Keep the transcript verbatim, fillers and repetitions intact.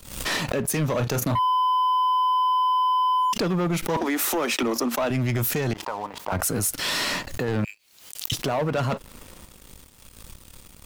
Erzählen wir euch das noch. Darüber gesprochen, wie furchtlos und vor allen Dingen wie gefährlich der Honigdachs ist. Ähm, ich glaube, da hat